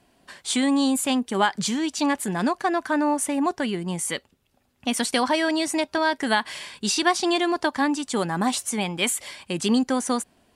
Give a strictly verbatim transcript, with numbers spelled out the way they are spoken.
衆議院選挙はじゅういちがつなのかの可能性もというニュース。そしておはようニュースネットワークは石破茂元幹事長生出演です。自民党総裁